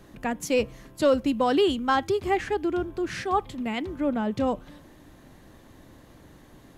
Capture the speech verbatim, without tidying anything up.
কাছে চলতি বলেই মাটি ঘেঁষা দুরন্ত শট নেন রোনাল্ডো।